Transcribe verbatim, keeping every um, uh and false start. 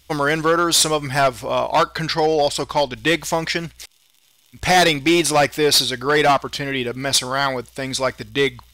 Some are inverters. Some of them have uh, arc control, also called the dig function. Padding beads like this is a great opportunity to mess around with things like the dig